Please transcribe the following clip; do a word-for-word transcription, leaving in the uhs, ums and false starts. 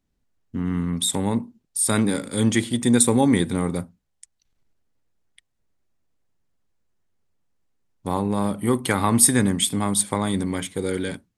Hmm, somon. Sen e, önceki gittiğinde somon mu yedin orada? Valla yok ya, hamsi denemiştim. Hamsi falan yedim, başka da öyle.